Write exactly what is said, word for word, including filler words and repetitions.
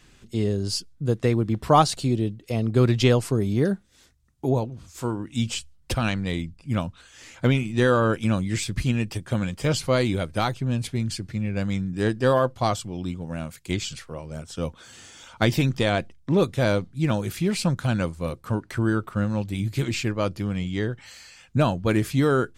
is that they would be prosecuted and go to jail for a year? Well, for each time they, you know, I mean, there are, you know, you're subpoenaed to come in and testify. You have documents being subpoenaed. I mean, there there are possible legal ramifications for all that. So I think that, look, uh, you know, if you're some kind of uh, career criminal, do you give a shit about doing a year? No, but if you're